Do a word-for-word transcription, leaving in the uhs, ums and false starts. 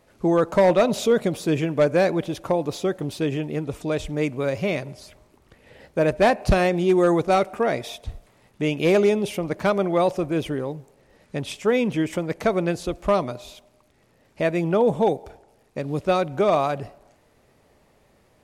who are called uncircumcision by that which is called the circumcision in the flesh made by hands, that at that time ye were without Christ, being aliens from the commonwealth of Israel, and strangers from the covenants of promise, having no hope, and without God